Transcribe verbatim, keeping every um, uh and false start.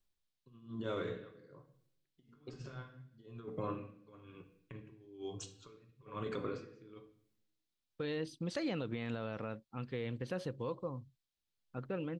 Mm, ya veo, ya veo. ¿Y cómo te está yendo con, con en tu solvencia económica, por así decirlo? Pues me está yendo bien, la verdad, aunque empecé hace poco. Actualmente